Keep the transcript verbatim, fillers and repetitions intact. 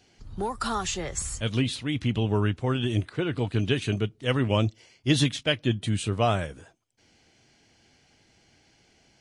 more cautious. At least three people were reported in critical condition, but everyone is expected to survive.